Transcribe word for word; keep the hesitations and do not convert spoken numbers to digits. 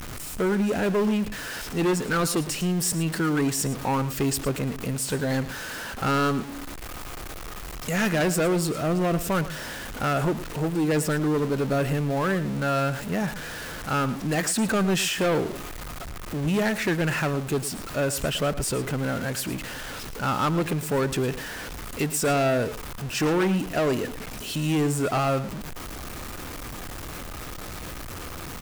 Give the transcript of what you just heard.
thirty, I believe it is, and also Team Sneaker Racing on Facebook and Instagram. Um, yeah, guys, that was that was a lot of fun. Uh, hope hopefully you guys learned a little bit about him more, and uh, yeah. Um, next week on the show, we actually are going to have a good uh, special episode coming out next week. Uh, I'm looking forward to it. It's uh, Jory Elliott. He is uh,